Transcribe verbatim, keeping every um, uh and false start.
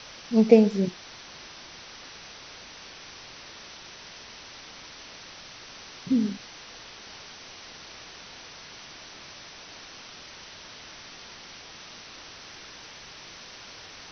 Entendi. Hum.